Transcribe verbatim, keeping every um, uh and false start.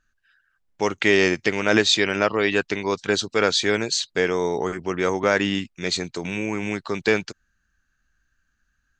porque tengo una lesión en la rodilla, tengo tres operaciones, pero hoy volví a jugar y me siento muy, muy contento.